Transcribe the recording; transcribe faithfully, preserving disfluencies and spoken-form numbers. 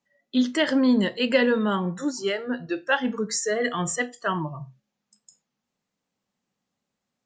Il termine également douzième de Paris-Bruxelles en septembre.